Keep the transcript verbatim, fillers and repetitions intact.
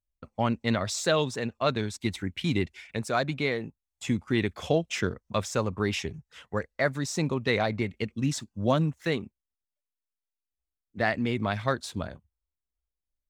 on in ourselves and others gets repeated. And so I began to create a culture of celebration where every single day I did at least one thing that made my heart smile.